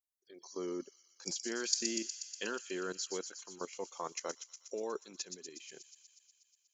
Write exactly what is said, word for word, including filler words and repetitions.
include conspiracy, interference with a commercial contract, or intimidation.